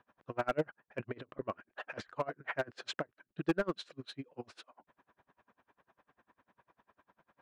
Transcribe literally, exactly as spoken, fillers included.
The latter had made up her mind, as Carton had suspected, to denounce Lucy also.